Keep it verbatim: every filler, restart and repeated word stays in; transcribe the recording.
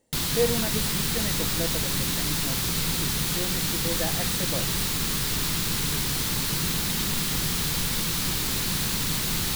Per una descrizione completa del meccanismo di distribuzione si veda Xbox.